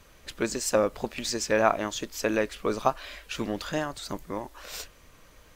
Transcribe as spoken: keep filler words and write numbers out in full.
exploser, ça va propulser celle-là et ensuite celle-là explosera. Je vous montrerai hein, tout simplement.